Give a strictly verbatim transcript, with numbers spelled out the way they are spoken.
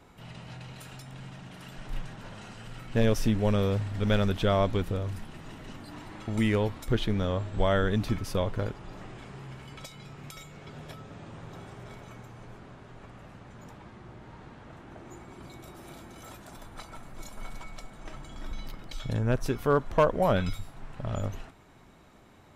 Yeah, you'll see one of the men on the job with a wheel pushing the wire into the saw cut. And that's it for part one. Uh,